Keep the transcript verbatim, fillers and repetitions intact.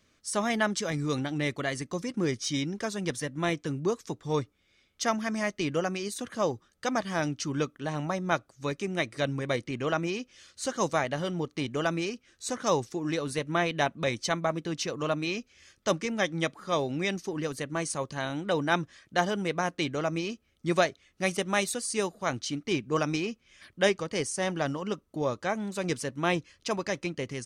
Sau hai năm chịu ảnh hưởng nặng nề của đại dịch covid mười chín, các doanh nghiệp dệt may từng bước phục hồi. Trong hai mươi hai tỷ đô la Mỹ xuất khẩu, các mặt hàng chủ lực là hàng may mặc với kim ngạch gần mười bảy tỷ đô la Mỹ, xuất khẩu vải đạt hơn một tỷ đô la Mỹ, xuất khẩu phụ liệu dệt may đạt bảy trăm ba mươi tư triệu đô la Mỹ. Tổng kim ngạch nhập khẩu nguyên phụ liệu dệt may sáu tháng đầu năm đạt hơn mười ba tỷ đô la Mỹ. Như vậy, ngành dệt may xuất siêu khoảng chín tỷ đô la Mỹ. Đây có thể xem là nỗ lực của các doanh nghiệp dệt may trong bối cảnh kinh tế thế